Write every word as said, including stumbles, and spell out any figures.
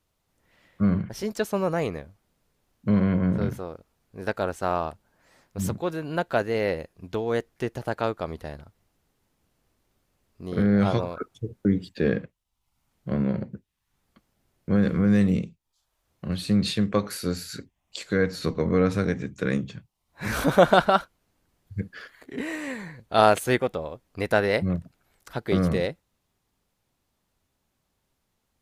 うん。身長そんなないのよ。うんうんそうそう。だからさ、そうん。こで中でどうやって戦うかみたいな。に、うん。えー、白あの、衣着て、あの、胸、胸に、あの心、心拍数聞くやつとかぶら下げていったらいいんじゃん。ああ、そういうことネタでうん。白衣着て。うん。